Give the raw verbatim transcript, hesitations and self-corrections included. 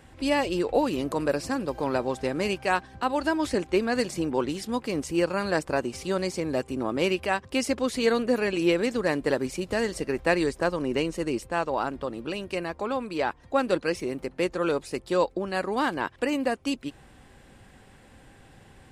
Y hoy en Conversando con La Voz de América abordamos el tema del simbolismo que encierran las tradiciones en Latinoamérica que se pusieron de relieve durante la visita del secretario estadounidense de Estado Antony Blinken a Colombia, cuando el presidente Petro le obsequió una ruana, prenda típica